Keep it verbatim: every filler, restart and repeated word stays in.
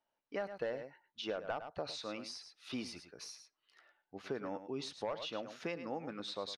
e até de adaptações físicas. O, fenô- o esporte é um fenômeno sociocultural